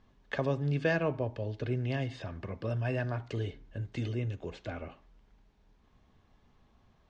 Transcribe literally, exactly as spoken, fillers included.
Cafodd nifer o bobl driniaeth am broblemau anadlu yn dilyn y gwrthdaro.